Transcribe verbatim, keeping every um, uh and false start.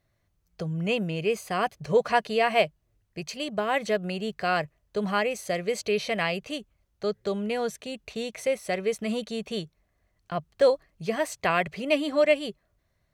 तुमने मेरे साथ धोखा किया है। पिछली बार जब मेरी कार तुम्हारे सर्विस स्टेशन आई थी तो तुमने उसकी ठीक से सर्विस नहीं की थी। अब तो यह स्टार्ट भी नहीं हो रही।